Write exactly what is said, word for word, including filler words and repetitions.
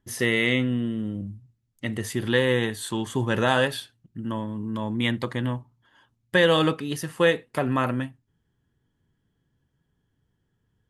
sé en, en decirle su- sus verdades, no, no miento que no, pero lo que hice fue calmarme.